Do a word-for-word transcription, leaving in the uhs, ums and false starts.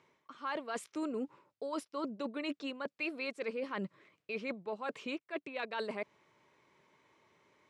ਹਰ ਵਸਤੂ ਨੂੰ ਉਸ ਤੋਂ ਦੁੱਗਣੀ ਕੀਮਤ 'ਤੇ ਵੇਚ ਰਹੇ ਹਨ। ਇਹ ਬਹੁਤ ਹੀ ਘਟੀਆ ਗੱਲ ਹੈ।